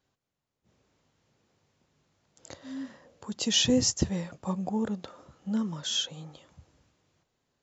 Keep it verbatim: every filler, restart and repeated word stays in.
путешествие по городу на машине